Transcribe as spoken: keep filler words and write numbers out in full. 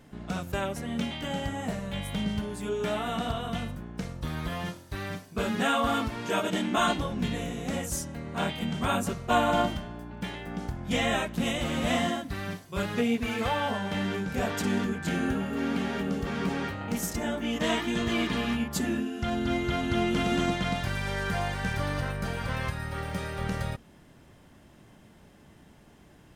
A thousand deaths and lose your love. But now I'm driving in my loneliness. I can rise above, yeah I can. But baby, all you got to do is tell me that you need me too.